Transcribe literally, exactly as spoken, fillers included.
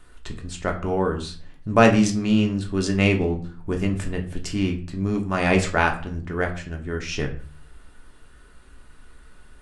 to construct oars, and by these means was enabled, with infinite fatigue, to move my ice raft in the direction of your ship.